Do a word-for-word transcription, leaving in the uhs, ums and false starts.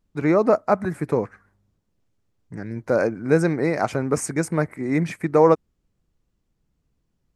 رياضة قبل الفطار. يعني انت لازم ايه عشان بس جسمك يمشي فيه الدورة.